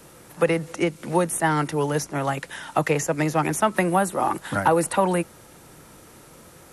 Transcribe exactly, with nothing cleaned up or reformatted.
But it, it would sound to a listener like, okay, something's wrong, and something was wrong. Right. I was totally...